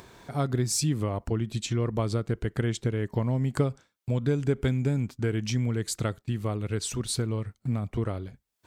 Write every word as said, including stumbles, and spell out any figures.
agresivă a politicilor bazate pe creștere economică, model dependent de regimul extractiv al resurselor naturale.